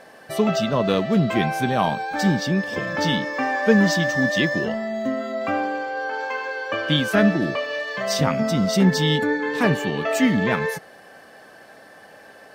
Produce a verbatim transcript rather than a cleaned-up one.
搜集到的问卷资料进行统计，分析出结果。第三步，抢尽先机，探索巨量资